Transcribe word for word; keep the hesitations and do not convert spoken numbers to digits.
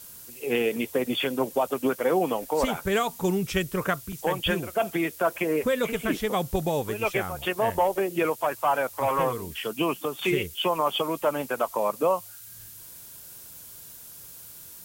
Eh, mi stai dicendo un quattro due tre uno ancora? Sì, però con un centrocampista con un centrocampista che quello che sì, faceva un po' Bove, quello diciamo. che faceva eh. Bove glielo fai fare al Crollo Ruscio, giusto? Sì, sì, sono assolutamente d'accordo.